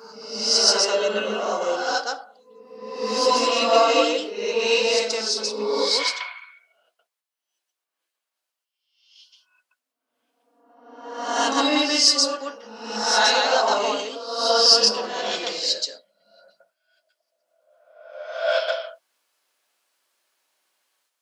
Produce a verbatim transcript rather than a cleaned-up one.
sasabihin ng mga away nata. Meanwhile, the chance must be closed. The members is put inside the oil so as to manage temperature.